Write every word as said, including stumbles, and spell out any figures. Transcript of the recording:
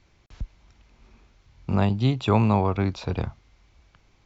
найди темного рыцаря